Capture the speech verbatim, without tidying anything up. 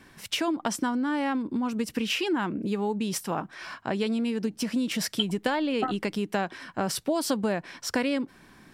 В чем основная, может быть, причина его убийства? Я не имею в виду технические детали и какие-то способы, скорее